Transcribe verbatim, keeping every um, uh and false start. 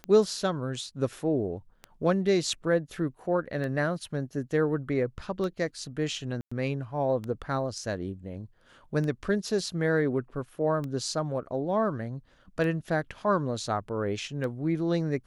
Will Summers, the fool, one day spread through court an announcement that there would be a public exhibition in the main hall of the palace that evening, when the Princess Mary would perform the somewhat alarming, but in fact harmless operation of wheedling the